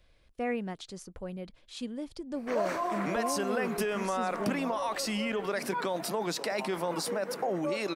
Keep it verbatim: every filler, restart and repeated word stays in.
Very much disappointed, she lifted the wall. Met zijn lengte, maar prima actie hier op de rechterkant. Nog eens kijken van de Smet. Oh, heerlijk.